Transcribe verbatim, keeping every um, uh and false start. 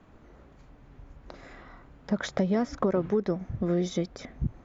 так что я скоро буду выжить